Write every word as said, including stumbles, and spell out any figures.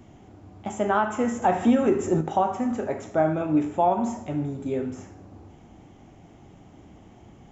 As an artist I feel it's important to experiment with forms and mediums.